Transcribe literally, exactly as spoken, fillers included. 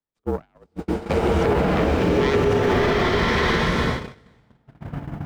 four hours.